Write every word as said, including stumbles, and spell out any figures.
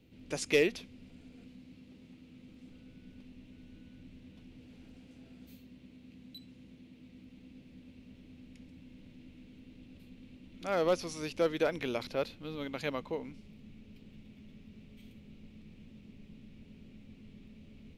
das Geld. Na, wer weiß, was er sich da wieder angelacht hat. Müssen wir nachher mal gucken.